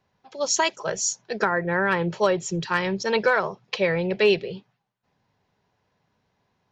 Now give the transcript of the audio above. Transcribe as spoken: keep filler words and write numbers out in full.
A couple of cyclists, a gardener I employed sometimes, and a girl, carrying a baby.